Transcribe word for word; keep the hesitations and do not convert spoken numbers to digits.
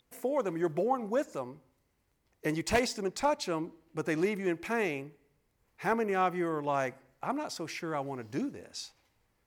for them. You're born with them, and you taste them and touch them, but they leave you in pain. How many of you are like, I'm not so sure I want to do this?